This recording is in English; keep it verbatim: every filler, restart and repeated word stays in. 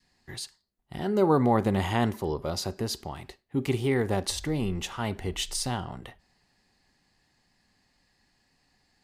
and there were more than a handful of us at this point who could hear that strange high-pitched sound.